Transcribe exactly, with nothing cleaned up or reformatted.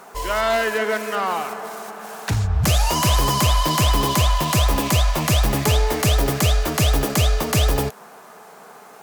Jai Jagannath.